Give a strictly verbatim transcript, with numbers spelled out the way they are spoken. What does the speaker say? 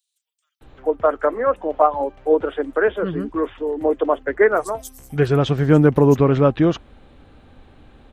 escoltar camións, como fan outras empresas, uh-huh. incluso moito máis pequenas, non? Desde a Asociación de Produtores Lácteos